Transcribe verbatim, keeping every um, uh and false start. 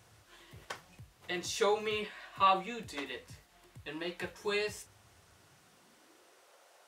and show me how you did it and make a twist.